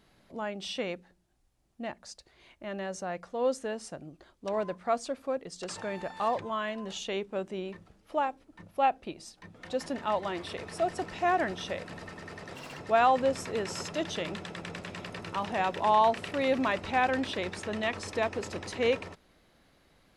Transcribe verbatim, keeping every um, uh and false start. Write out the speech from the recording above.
line shape next. And as I close this and lower the presser foot, it's just going to outline the shape of the flap, flap piece, just an outline shape. So it's a pattern shape. While this is stitching, I'll have all three of my pattern shapes. The next step is to take